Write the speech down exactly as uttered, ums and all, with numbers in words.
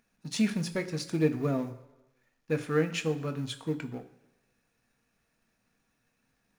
The Chief Inspector stood it well, deferential but inscrutable.